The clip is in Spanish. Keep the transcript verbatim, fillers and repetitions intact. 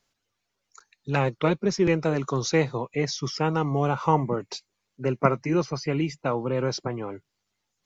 La actual presidenta del Consejo es Susana Mora Humbert, del Partido Socialista Obrero Español.